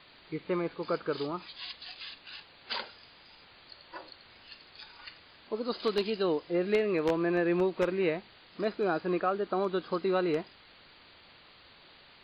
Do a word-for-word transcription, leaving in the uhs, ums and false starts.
इससे मैं इसको कट कर दूंगा। ओके दोस्तों, देखिए जो एयर लेयरिंग है वो मैंने रिमूव कर ली है। मैं इसको यहाँ से निकाल देता हूँ, जो छोटी वाली है।